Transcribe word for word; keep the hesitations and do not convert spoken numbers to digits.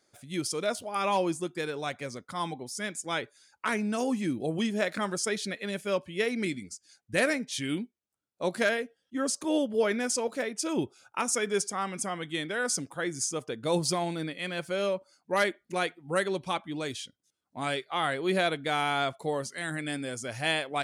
for you. So that's why I'd always looked at it like as a comical sense. Like, I know you, or we've had conversation at N F L P A meetings. That ain't you. Okay. You're a schoolboy, and that's okay too. I say this time and time again. There is some crazy stuff that goes on in the N F L, right? Like regular population. Like, all right, we had a guy, of course, Aaron Hernandez, that had like